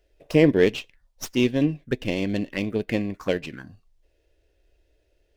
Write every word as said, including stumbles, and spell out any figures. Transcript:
At Cambridge, Stephen became an Anglican clergyman.